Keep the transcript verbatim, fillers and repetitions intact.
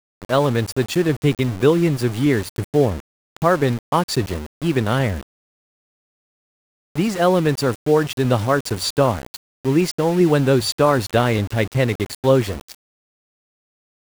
elements that should have taken billions of years to form: carbon, oxygen, even iron. These elements are forged in the hearts of stars, released only when those stars die in titanic explosions.